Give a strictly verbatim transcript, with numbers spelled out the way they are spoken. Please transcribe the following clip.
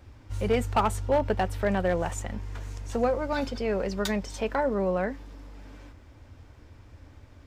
It is possible, but that's for another lesson. So what we're going to do is we're going to take our ruler